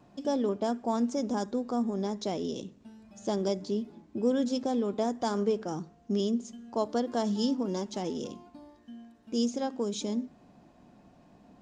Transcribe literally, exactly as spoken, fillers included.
का लोटा कौन से धातु का होना चाहिए? संगत जी, गुरु जी का लोटा तांबे का मीन्स कॉपर का ही होना चाहिए। तीसरा क्वेश्चन,